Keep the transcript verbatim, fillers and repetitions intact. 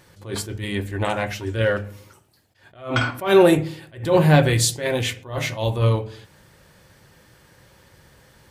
place to be if you're not actually there. Um, finally, I don't have a Spanish brush, although